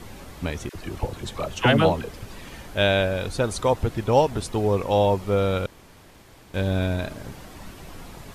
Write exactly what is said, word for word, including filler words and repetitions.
med i sitt djurpartnerskap som vanligt. Eh, sällskapet idag består av eh,